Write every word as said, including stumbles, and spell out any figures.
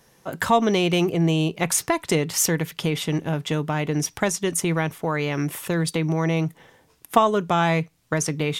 culminating in the expected certification of Joe Biden's presidency around four a.m. Thursday morning, followed by resignation